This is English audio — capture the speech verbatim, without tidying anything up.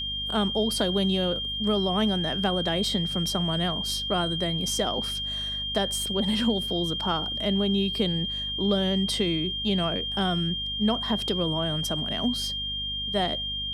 um, also when you're relying on that validation from someone else rather than yourself, that's when it all falls apart. And when you can learn to, you know, um, not have to rely on someone else, that